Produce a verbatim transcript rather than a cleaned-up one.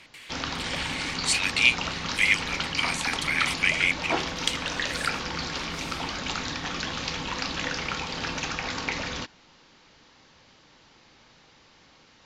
Cela dit, veillons à ne pas être effrayés par qui